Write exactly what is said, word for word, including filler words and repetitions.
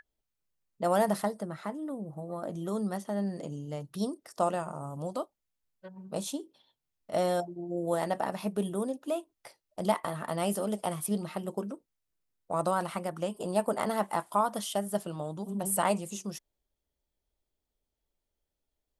لو انا دخلت محل وهو اللون مثلا ال- البينك طالع موضة، مم. ماشي، آه وانا بقى بحب اللون البلاك، لا انا أنا عايزه اقول لك انا هسيب المحل كله وادور على حاجه بلاك، ان يكن انا هبقى قاعده الشاذه في الموضوع، بس عادي مفيش مشكله.